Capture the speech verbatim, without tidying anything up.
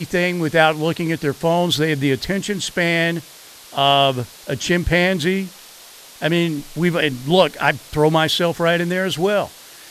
thing without looking at their phones. They have the attention span of a chimpanzee. I mean, we've look, I throw myself right in there as well.